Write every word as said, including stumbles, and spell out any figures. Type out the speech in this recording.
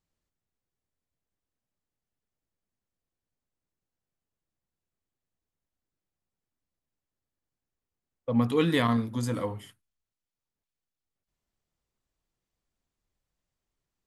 طب ما تقول لي عن الجزء الاول.